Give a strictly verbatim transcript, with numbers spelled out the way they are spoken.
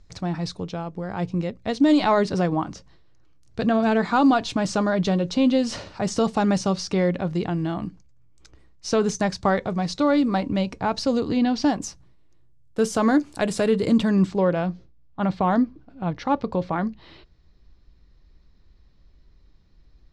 It's my high school job where I can get as many hours as I want. But no matter how much my summer agenda changes, I still find myself scared of the unknown. So this next part of my story might make absolutely no sense. This summer, I decided to intern in Florida on a farm, a tropical farm,